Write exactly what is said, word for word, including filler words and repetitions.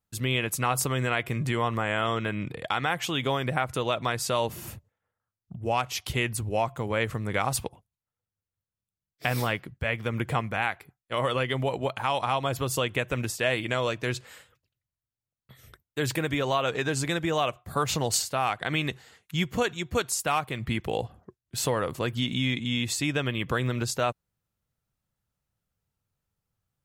me, and it's not something that I can do on my own. And I'm actually going to have to let myself watch kids walk away from the gospel and like beg them to come back, or like, and what, what, how, how am I supposed to like get them to stay? You know, like there's, there's going to be a lot of, there's going to be a lot of personal stock. I mean, you put, you put stock in people, sort of like you, you, you see them and you bring them to stuff.